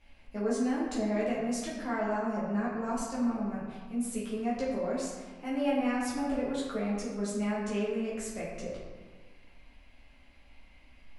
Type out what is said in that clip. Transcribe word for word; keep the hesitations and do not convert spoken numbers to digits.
It was known to her that Mister Carlyle had not lost a moment in seeking a divorce, and the announcement that it was granted was now daily expected.